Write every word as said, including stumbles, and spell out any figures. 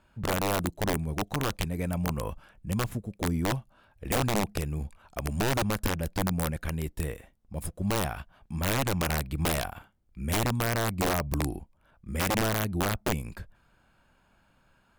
Mbarĩ ya thukuru ĩmwe gũkorwo akĩnegena mũno nĩ mabuku kũiywo. Leo nĩ mũkenu amu mothe matandatũ nĩ monekanĩte. Mabuku maya marenda marangi maya: merĩ marangi wa blue, merĩ marangi wa pink,